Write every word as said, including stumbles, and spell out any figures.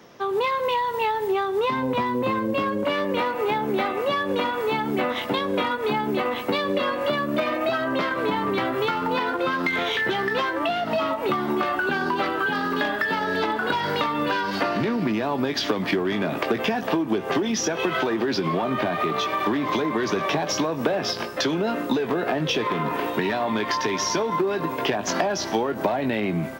Meow Mix from Purina, the cat food with three separate flavors in one package. Three flavors that cats love best: tuna, liver, and chicken. Meow Mix tastes so good, cats ask for it by name.